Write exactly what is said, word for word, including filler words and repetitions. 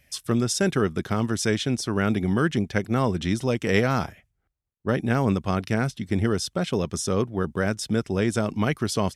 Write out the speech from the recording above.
from the center of the conversation surrounding emerging technologies like A I. Right now on the podcast, you can hear a special episode where Brad Smith lays out Microsoft's